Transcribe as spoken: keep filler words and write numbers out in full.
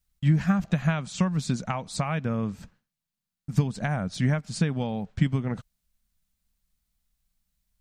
you have to have services outside of those ads. So you have to say, well, people are going to